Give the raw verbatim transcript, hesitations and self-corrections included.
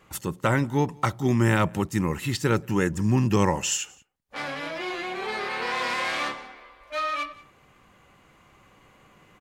Αυτό το τάγκο ακούμε από την ορχήστρα του Εντμούντο Ρος.